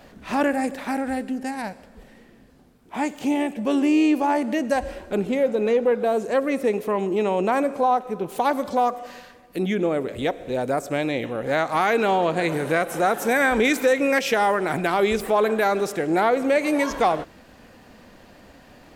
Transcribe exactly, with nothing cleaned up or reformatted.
How did I, how did I do that? I can't believe I did that. And here the neighbor does everything from, you know, nine o'clock to five o'clock, and you know every, yep, yeah, that's my neighbor. Yeah, I know, hey, that's that's him. He's taking a shower now. Now he's falling down the stairs. Now he's making his coffee.